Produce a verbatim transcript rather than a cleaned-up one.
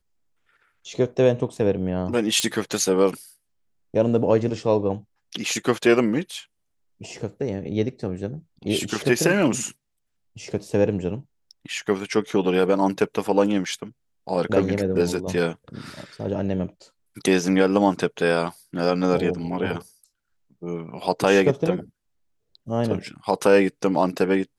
Çiğ köfte ben çok severim ya. Ben içli köfte severim. Yanında bu acılı şalgam. İçli köfte yedin mi hiç? İçli köfte ya. Yedik tabii canım. Ye, İçli içli köfteyi köftenin sevmiyor musun? içli köfte severim canım. İçli köfte çok iyi olur ya. Ben Antep'te falan yemiştim. Ben Harika bir yemedim lezzet valla. ya. Sadece annem yaptı. Gezdim geldim Antep'te ya. Neler neler yedim var ya. Oo. Ee, Hatay'a İçli köftenin gittim. Tabii aynen. canım. Hatay'a gittim, Antep'e gittim.